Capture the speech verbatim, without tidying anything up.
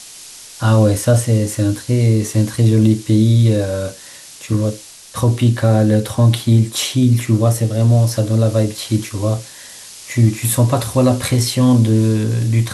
Ah ouais, ça c'est c'est un très c'est un très joli pays, euh, tu vois, tropical, tranquille, chill, tu vois, c'est vraiment ça donne la vibe chill, tu vois. Tu tu sens pas trop la pression de du